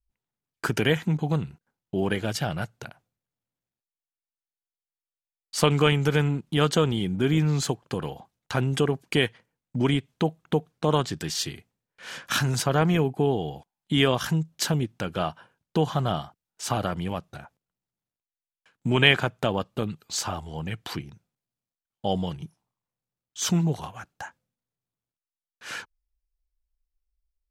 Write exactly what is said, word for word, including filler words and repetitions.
그들의 행복은 오래가지 않았다. 선거인들은 여전히 느린 속도로 단조롭게 물이 똑똑 떨어지듯이 한 사람이 오고 이어 한참 있다가 또 하나 사람이 왔다. 문에 갔다 왔던 사무원의 부인, 어머니, 숙모가 왔다.